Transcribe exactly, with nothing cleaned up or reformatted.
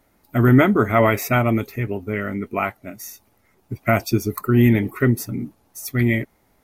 I remember how I sat on the table there in the blackness, with patches of green and crimson swinging